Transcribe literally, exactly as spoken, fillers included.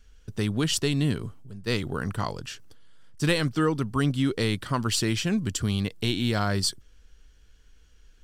that they wish they knew when they were in college. Today, I'm thrilled to bring you a conversation between A E I's